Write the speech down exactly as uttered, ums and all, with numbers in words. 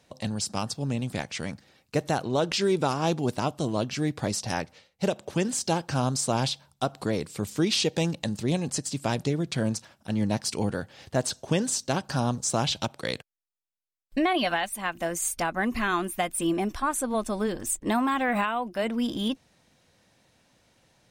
and responsible manufacturing. Get that luxury vibe without the luxury price tag. Hit up quince.com slash upgrade for free shipping and three sixty-five day returns on your next order. That's quince.com slash upgrade. Many of us have those stubborn pounds that seem impossible to lose, no matter how good we eat